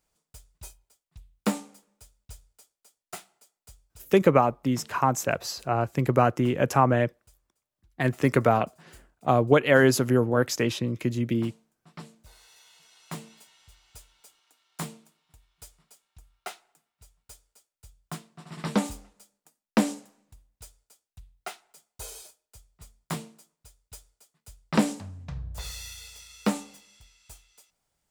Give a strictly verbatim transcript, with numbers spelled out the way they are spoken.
Think about these concepts. Uh, think about the Atame, and think about uh, what areas of your workstation could you be